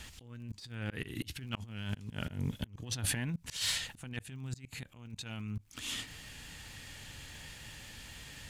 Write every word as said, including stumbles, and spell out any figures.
Und äh, ich bin auch äh, ein, ein großer Fan von der Filmmusik und ähm,